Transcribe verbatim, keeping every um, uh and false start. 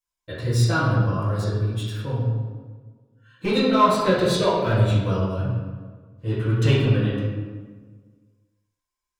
at his stamina bar as it reached full. He didn't ask her to stop managing well, though. It would take a minute.